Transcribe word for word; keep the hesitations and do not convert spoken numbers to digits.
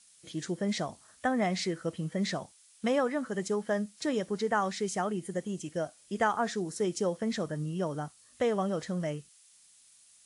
提出分手，当然是和平分手，没有任何的纠纷。这也不知道是小李子的第几个一到二十五岁就分手的女友了，被网友称为